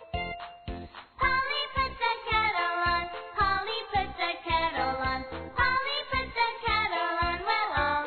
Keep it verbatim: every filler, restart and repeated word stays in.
Polly put the kettle on, Polly put the kettle on, Polly put the kettle on, well all